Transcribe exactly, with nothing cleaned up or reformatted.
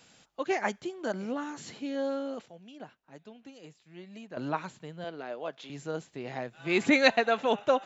Okay, I think the last here for me lah. I don't think it's really the last dinner like what Jesus they have facing at the photo.